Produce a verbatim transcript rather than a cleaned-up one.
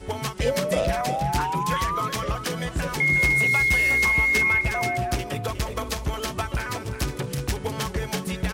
Wọ́n máa fi èbúté dáhùn, àlùjọ yẹn gangan lọ́dún mi dáhùn. Tí bá pè é, ọmọ pé máa dáhùn, èmi gangan gangan lọ bá dáhùn. Gbogbo ọmọ pé mo ti dáhùn.